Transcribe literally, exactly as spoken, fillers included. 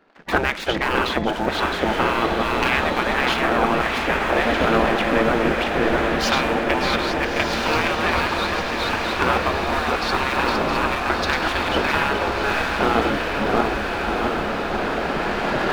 Connection possible. So it's it's protection.